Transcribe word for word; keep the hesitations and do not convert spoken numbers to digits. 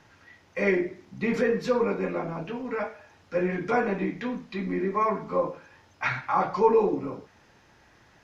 e difensore della natura, per il bene di tutti mi rivolgo a coloro